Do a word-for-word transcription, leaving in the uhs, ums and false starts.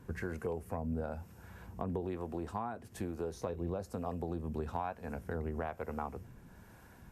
Temperatures go from the unbelievably hot to the slightly less than unbelievably hot in a fairly rapid amount of